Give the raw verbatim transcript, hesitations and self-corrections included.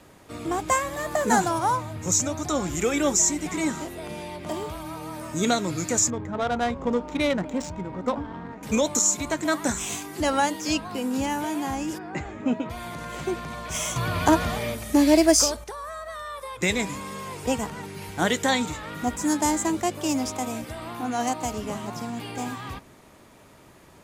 またあなたなの？星のことをいろいろ教えてくれよ。今も昔も変わらないこの綺麗な景色のこと、もっと知りたくなった。ロマンチック似合わないあ、流れ星。ベネネ、ベガ、アルタイル。夏の大三角形の下で物語が始まって